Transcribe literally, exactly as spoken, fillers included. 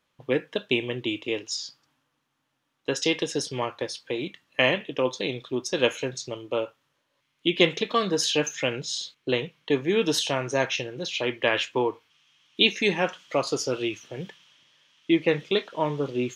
with the payment details. The status is marked as paid, and it also includes a reference number. You can click on this reference link to view this transaction in the Stripe dashboard. If you have to process a refund, you can click on the refund